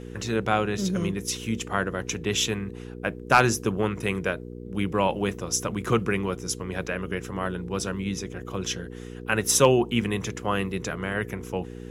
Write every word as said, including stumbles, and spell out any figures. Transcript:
about it. Mm-hmm. I mean, it's a huge part of our tradition. Uh, that is the one thing that we brought with us, that we could bring with us when we had to emigrate from Ireland, was our music, our culture. And it's so even intertwined into American folk.